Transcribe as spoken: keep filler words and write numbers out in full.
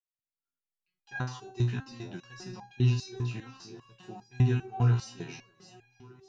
Quatre députés de précédentes législatures y retrouvent également leur siège.